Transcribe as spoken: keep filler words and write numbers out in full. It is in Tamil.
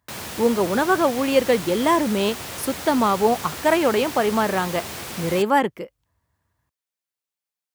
உங்க உணவக ஊழியர்கள் எல்லாருமே சுத்தமாவும் அக்கறையோடையும் பரிமாறுறாங்க. நிறைவா இருக்கு.